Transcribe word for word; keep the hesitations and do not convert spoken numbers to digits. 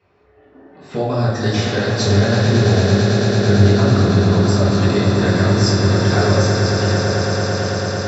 Vorbehaltlich redaktioneller Änderungen können die Ankündigungsanträge wieder ganz oder teilweise ignoriert werden.